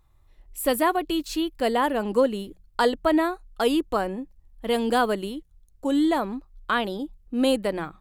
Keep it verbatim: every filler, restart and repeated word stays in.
सजावटीची कला रंगोली अल्पना अइपन रंगावली कुल्लम आणि मेदना